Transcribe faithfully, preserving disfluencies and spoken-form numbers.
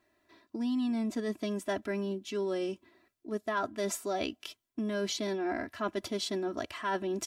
leaning into the things that bring you joy without this like notion or competition of like having